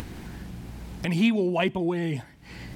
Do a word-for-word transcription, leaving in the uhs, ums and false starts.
and he will wipe away